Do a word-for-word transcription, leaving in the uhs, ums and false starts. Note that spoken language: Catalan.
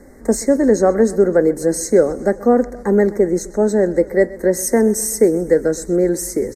Dotació de les obres d'urbanització d'acord amb el que disposa el Decret tres-cents cinc de dos mil sis.